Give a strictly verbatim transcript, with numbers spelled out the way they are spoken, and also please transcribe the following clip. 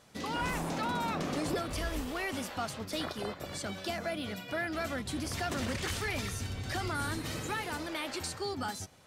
There's no telling where this bus will take you, so get ready to burn rubber to discover with the Frizz. Come on, ride on the Magic School Bus.